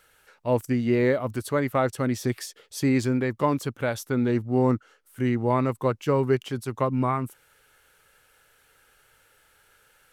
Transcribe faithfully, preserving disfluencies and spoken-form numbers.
of the year, of the twenty-five twenty-six season. They've gone to Preston, they've won three one. I've got Joe Richards, I've got Man